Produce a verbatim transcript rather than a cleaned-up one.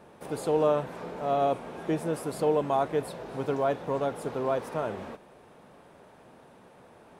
the solar uh, business, the solar markets with the right products at the right time.